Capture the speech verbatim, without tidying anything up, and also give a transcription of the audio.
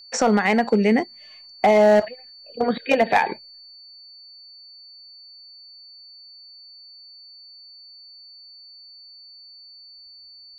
بيحصل معانا كلنا. آه هي مشكلة فعلا.